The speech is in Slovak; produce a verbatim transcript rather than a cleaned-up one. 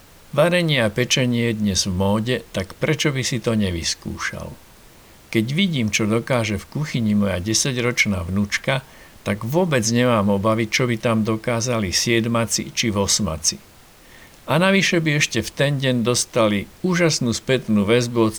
Varenie a pečenie je dnes v móde, tak prečo by si to nevyskúšal? Keď vidím, čo dokáže v kuchyni moja desaťročná vnúčka, tak vôbec nemám obavy, čo by tam dokázali siedmaci či osmaci. A navyše by ešte v ten deň dostali úžasnú spätnú väzbu od